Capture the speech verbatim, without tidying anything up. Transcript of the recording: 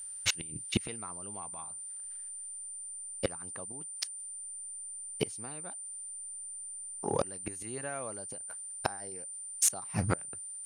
وعشرين في فيلم عملوه مع بعض، العنكبوت، اسمعي بقى، ولا الجزيرة ولا ت... ايوه صح فعلا.